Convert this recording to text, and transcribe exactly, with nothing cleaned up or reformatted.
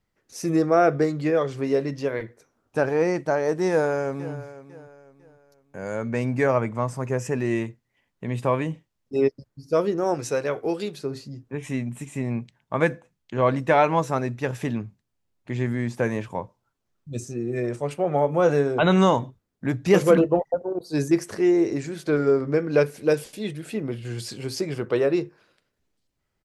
Cinéma, banger, je vais y aller direct. T'as regardé, t'as regardé euh, euh, Banger avec Vincent Cassel et, et mister V? Et mister V, non, mais ça a l'air horrible, ça aussi. Tu sais que c'est tu sais que c'est une... En fait, genre littéralement, c'est un des pires films que j'ai vu cette année, je crois. Mais c'est franchement, moi, moi, Ah le- non, non, non. Le quand pire je vois film. les bandes annonces, les extraits et juste euh, même la, l'affiche du film, je, je sais je sais que je vais pas y aller.